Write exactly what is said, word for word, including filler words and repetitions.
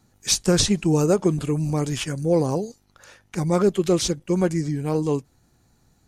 Està situada contra un marge molt alt que amaga tot el sector meridional del terme.